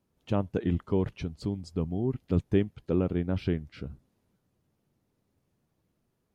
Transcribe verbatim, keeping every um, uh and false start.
Chanta il cor chanzuns d'amur dal temp dalla renaschentscha.